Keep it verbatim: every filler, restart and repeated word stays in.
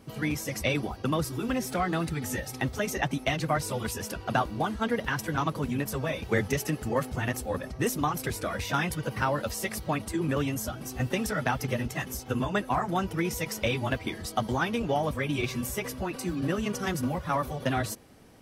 thirty-six A one, the most luminous star known to exist, and place it at the edge of our solar system, about one hundred astronomical units away, where distant dwarf planets orbit. This monster star shines with the power of six point two million suns, and things are about to get intense. The moment R one thirty-six A one appears, a blinding wall of radiation six point two million times more powerful than our